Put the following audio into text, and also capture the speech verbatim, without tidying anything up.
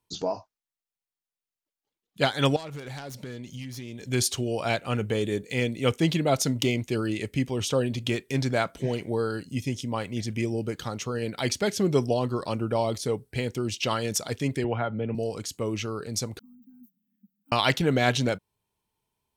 as well. Yeah, and a lot of it has been using this tool at Unabated, and you know, thinking about some game theory. If people are starting to get into that point where you think you might need to be a little bit contrarian, I expect some of the longer underdogs, so Panthers, Giants, I think they will have minimal exposure in some. Uh, I can imagine that